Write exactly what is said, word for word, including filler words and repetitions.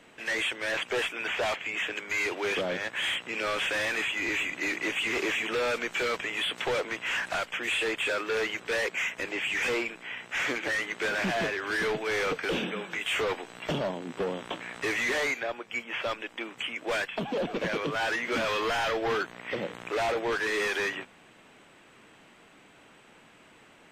nation, man, especially in the Southeast and the Midwest, right. man. You know what I'm saying? If you if you if you if you love me, Pimp, and you support me, I appreciate you. I love you back. And if you hate, man, you better hide it real well, cause it's gonna be trouble. Oh boy. If you hating, I'm gonna give you something to do. Keep watching. You're gonna have a lot of you gonna have a lot of work, a lot of work ahead of you.